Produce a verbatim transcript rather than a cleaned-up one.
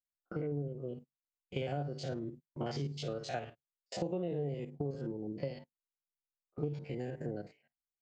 그 대하도 참 맛있죠. 잘 소금에 구워서 먹는데 그것도 괜찮았던 것 같아요.